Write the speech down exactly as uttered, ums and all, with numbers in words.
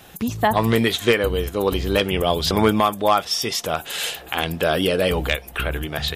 Ibiza. I'm in this villa with all these Lemmy rolls, and I'm with my wife's sister, and uh, yeah, they all get incredibly messy.